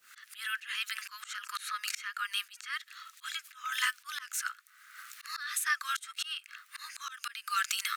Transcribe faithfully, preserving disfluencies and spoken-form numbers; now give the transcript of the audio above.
मेरो ड्राइभिङ कौशलको समीक्षा गर्ने विचार अलिक डरलाग्दो लाग्छ। म आशा गर्छु कि म गडबडी गर्दिनँ।